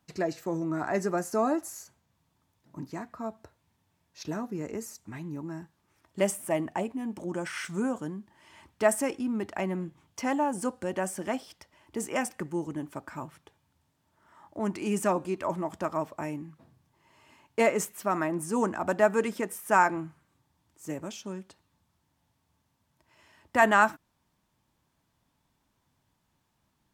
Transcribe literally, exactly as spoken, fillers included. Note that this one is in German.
gleich vor Hunger, also was soll's? Und Jakob, schlau wie er ist, mein Junge, lässt seinen eigenen Bruder schwören, dass er ihm mit einem Teller Suppe das Recht des Erstgeborenen verkauft. Und Esau geht auch noch darauf ein. Er ist zwar mein Sohn, aber da würde ich jetzt sagen, selber schuld. Danach